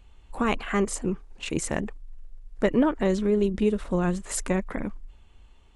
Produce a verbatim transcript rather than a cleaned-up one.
"Quite handsome," she said, "but not as really beautiful as the Scarecrow."